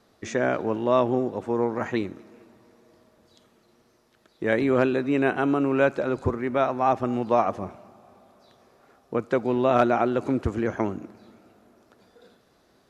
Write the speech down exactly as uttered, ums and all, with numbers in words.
يشاء والله غفور رحيم. يا أيها الذين آمنوا لا تأكلوا الربا أضعافا مضاعفة واتقوا الله لعلكم تفلحون.